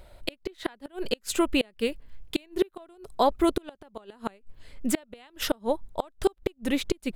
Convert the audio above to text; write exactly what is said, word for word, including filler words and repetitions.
একটি সাধারণ এক্সট্রোপিয়াকে কেন্দ্রীকরণ অপ্রতুলতা বলা হয়, যা ব্যায়াম সহ অর্থোপটিক দৃষ্টি চিকিৎসার